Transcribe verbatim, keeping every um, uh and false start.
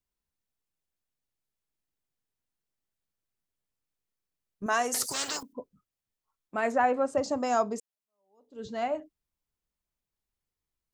Mas quando, mas aí vocês também observam outros, né?